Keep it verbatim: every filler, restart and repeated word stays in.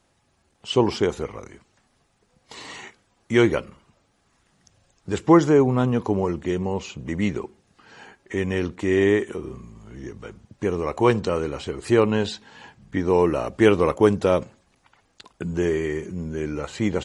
solo sé hacer radio. Y oigan, después de un año como el que hemos vivido, en el que eh, pierdo la cuenta de las elecciones, pido la, pierdo la cuenta de, de las idas